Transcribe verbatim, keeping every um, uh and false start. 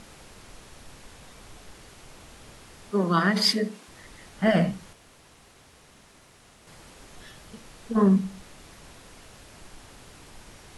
Tu acha? É. Hum.